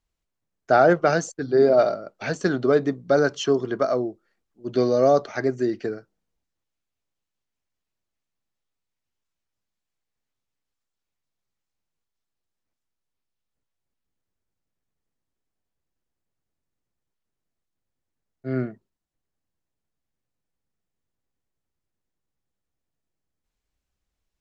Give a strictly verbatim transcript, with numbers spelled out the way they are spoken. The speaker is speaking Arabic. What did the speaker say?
انت عارف، بحس اللي هي بحس ان دبي دي بلد شغل بقى و... ودولارات وحاجات زي كده. امم.